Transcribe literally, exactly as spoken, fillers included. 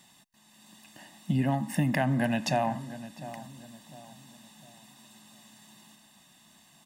You don't think I'm gonna tell?